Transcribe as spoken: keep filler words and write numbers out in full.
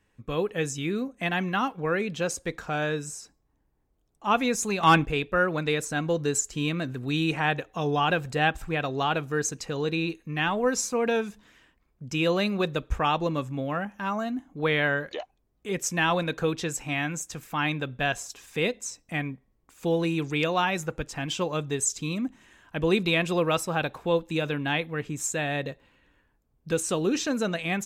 boat as you, and I'm not worried just because obviously on paper, when they assembled this team, we had a lot of depth, we had a lot of versatility. Now we're sort of dealing with the problem of more, Alan, where yeah. it's now in the coach's hands to find the best fit and fully realize the potential of this team. I believe D'Angelo Russell had a quote the other night where he said, the solutions and the answers